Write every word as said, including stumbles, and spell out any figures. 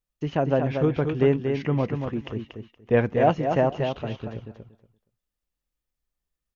sich an seine Schulter gelehnt und schlummerte friedlich, während er sie zärtlich streichelte.